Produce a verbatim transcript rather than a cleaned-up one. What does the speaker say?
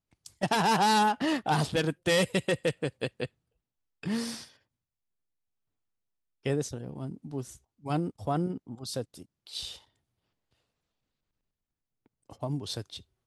Acerté. ¿Qué desarrolló Juan, Buz- Juan, Juan Bucetich? Juan Bucetich.